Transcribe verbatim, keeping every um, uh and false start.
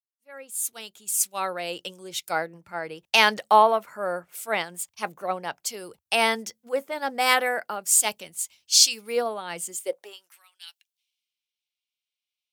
very swanky soiree English garden party, and all of her friends have grown up too. And within a matter of seconds, she realizes that being grown up